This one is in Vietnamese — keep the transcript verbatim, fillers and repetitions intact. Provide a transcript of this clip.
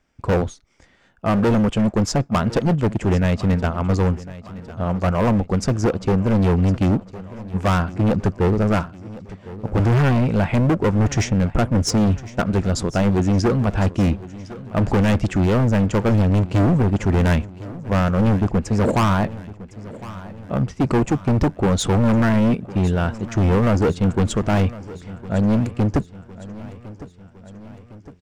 Coles. Um, đây là một trong những cuốn sách bán chạy nhất về cái chủ đề này trên nền tảng Amazon, um, và nó là một cuốn sách dựa trên rất là nhiều nghiên cứu và kinh nghiệm thực tế của tác giả. Cuốn thứ hai ấy là Handbook of Nutrition and Pregnancy, tạm dịch là sổ tay về dinh dưỡng và thai kỳ. Um, cuốn này thì chủ yếu dành cho các nhà nghiên cứu về cái chủ đề này và nó như một cái quyển sách giáo khoa ấy. Um, thì cấu trúc kiến thức của số ngày hôm nay ấy, thì là sẽ chủ yếu là dựa trên cuốn sổ tay, uh, những cái kiến thức